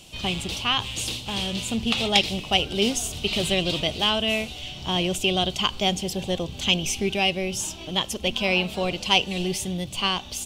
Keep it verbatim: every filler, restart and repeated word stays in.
kinds of taps. Um, some people like them quite loose because they're a little bit louder. Uh, you'll see a lot of tap dancers with little tiny screwdrivers, and that's what they carry them for, to tighten or loosen the taps.